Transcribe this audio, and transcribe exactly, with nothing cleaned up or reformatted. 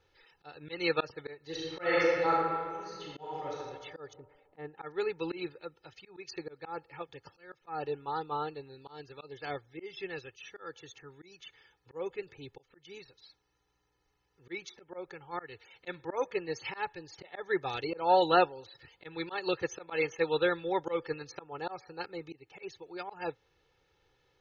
Uh, many of us have just prayed, God, what is it you want for us as a church? And, and I really believe a, a few weeks ago, God helped to clarify it in my mind and in the minds of others. Our vision as a church is to reach broken people for Jesus. Reach the brokenhearted. And brokenness happens to everybody at all levels. And we might look at somebody and say, well, they're more broken than someone else, and that may be the case, but we all have